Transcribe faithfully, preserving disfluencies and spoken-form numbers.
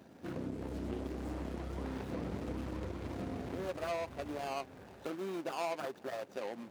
Wir brauchen ja solide Arbeitsplätze, um